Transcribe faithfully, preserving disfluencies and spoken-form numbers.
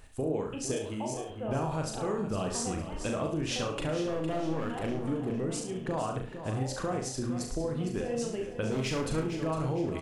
For, said he, thou hast earned thy sleep, and others shall carry on thy work, and reveal the mercy of God and his Christ to these poor heathens, that they shall turn to God wholly,